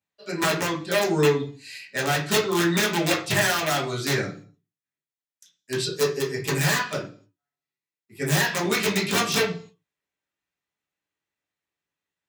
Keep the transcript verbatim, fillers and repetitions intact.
in my motel room, and I couldn't remember what town I was in. It's, it, it, it can happen. It can happen. We can become so